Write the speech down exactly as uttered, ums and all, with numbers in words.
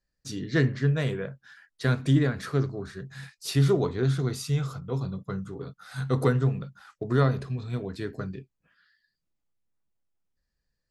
己认知内的这样第一辆车的故事，其实我觉得是会吸引很多很多关注的呃观众的。我不知道你同不同意我这个观点。